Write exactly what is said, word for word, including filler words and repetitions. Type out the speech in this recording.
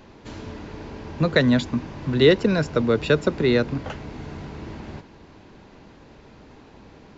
Ну конечно, влиятельная, с тобой общаться приятно.